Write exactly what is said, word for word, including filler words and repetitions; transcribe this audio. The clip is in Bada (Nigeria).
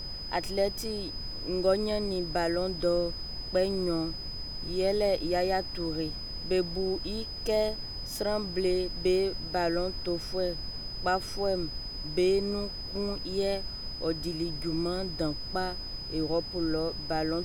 Atleti ngonya ni Ballon d'Or kpenyo yele Yaya Touré bebu ike sramble be ballon tofue kpafuem benu kun ye odili djuma dankpa Europe lo ballon